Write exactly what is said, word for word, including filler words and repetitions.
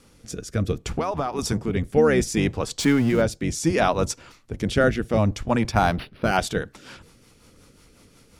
It comes with twelve outlets, including four A C plus two U S B C outlets that can charge your phone twenty times faster.